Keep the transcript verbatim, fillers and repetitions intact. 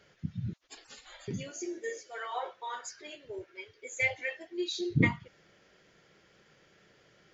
Using this for all on-screen movement is that recognition accuracy.